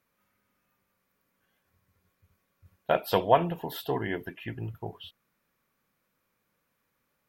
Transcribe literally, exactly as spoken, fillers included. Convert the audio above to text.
That's a wonderful story of the Cuban coast.